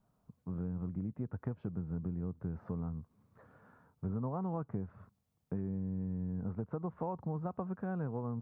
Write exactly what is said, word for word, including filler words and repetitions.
אבל גיליתי את הכיף שבזה בלהיות סולן. וזה נורא נורא כיף. אז לצד הופעות כמו זאפה וכאלה, רוב